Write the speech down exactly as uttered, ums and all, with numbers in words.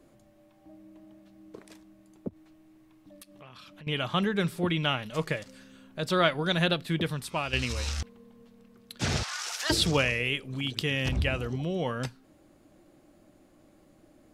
Ugh, I need one hundred forty-nine. Okay. That's alright. We're going to head up to a different spot anyway. This way, we can gather more.